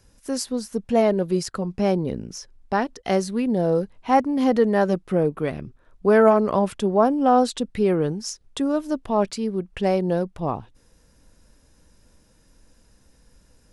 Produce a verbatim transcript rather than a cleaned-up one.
This was the plan of his companions, but, as we know, Haddon had another program, whereon after one last appearance, two of the party would play no part.